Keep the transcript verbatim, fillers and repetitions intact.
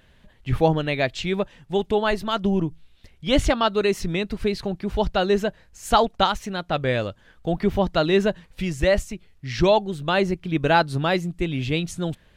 de forma negativa, voltou mais maduro. E esse amadurecimento fez com que o Fortaleza saltasse na tabela, com que o Fortaleza fizesse jogos mais equilibrados, mais inteligentes, não,